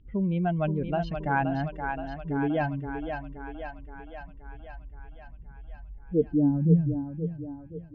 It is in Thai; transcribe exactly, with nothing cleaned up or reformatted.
พรุ่งนี้มันวันหยุดราชการนะดูหรือยังดูหรือยังดูหรือยังหยุดยาวหยุดยาวหยุดยาว